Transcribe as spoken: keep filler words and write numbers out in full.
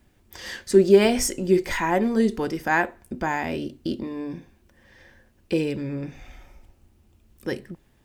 So yes, you can lose body fat by eating um, like